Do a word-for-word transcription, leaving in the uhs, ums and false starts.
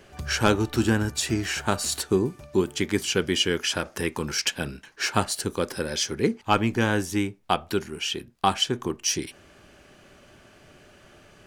স্বাগত জানাচ্ছি স্বাস্থ্য ও চিকিৎসা বিষয়ক সাপ্তাহিক অনুষ্ঠান স্বাস্থ্য কথার আসরে। আমি গাজী আব্দুর রশিদ। আশা করছি